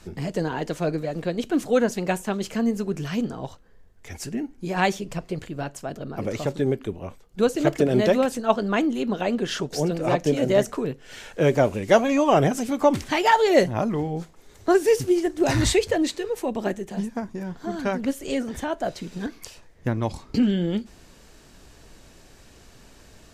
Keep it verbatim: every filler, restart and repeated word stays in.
Hätte eine alte Folge werden können. Ich bin froh, dass wir einen Gast haben. Ich kann den so gut leiden auch. Kennst du den? Ja, ich habe den privat zwei, drei Mal Aber getroffen. Ich habe den mitgebracht. Du hast den mitgebracht. Ja, du hast ihn auch in mein Leben reingeschubst und, und gesagt, hier, entdeckt. Der ist cool. Äh, Gabriel. Gabriel Joran, herzlich willkommen. Hi, Gabriel. Hallo. Was ist, wie du eine schüchterne Stimme vorbereitet hast? Ja, ja, guten ah, Tag. Du bist eh so ein zarter Typ, ne? Ja, noch.